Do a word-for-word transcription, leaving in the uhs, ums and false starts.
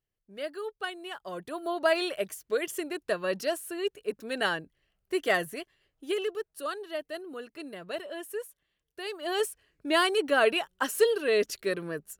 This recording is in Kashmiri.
مےٚ گوٚو پنٛنہ آٹوموبائل ایکسپرٹ سٕنٛد توجہ سۭتۍ اطمینان تکیاز ییٚلہ بہٕ ژۄن ریتن ملکہٕ نیبر ٲسٕس تٔمۍ ٲس میٛانہ گاڑِ اصل رٲچھ کٔرمٕژ۔